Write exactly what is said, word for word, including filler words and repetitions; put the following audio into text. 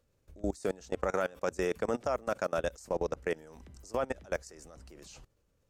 У сённяшняй праграме падзеі каментар на канале Свабода Прэміум. З вами Алексей Знаткевич.